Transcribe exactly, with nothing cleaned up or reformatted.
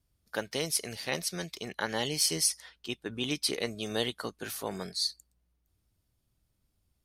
Contains enhancement in analysis capability and numerical performance.